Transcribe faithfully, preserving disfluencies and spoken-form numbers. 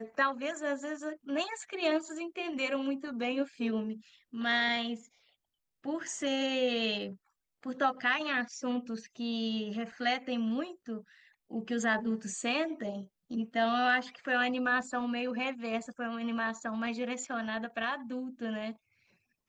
talvez às vezes nem as crianças entenderam muito bem o filme, mas por ser, por tocar em assuntos que refletem muito o que os adultos sentem, então eu acho que foi uma animação meio reversa, foi uma animação mais direcionada para adulto, né?